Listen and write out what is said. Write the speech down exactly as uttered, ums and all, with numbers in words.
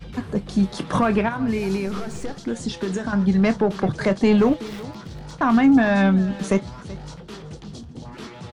qui, qui programme les, les recettes, là, si je peux dire, entre guillemets, pour, pour traiter l'eau. Quand même, euh, c'est